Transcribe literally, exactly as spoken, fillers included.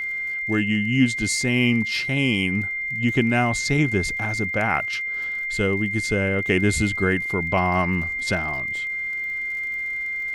where you use the same chain, you can now save this as a batch. So we could say, okay, this is great for bomb sounds.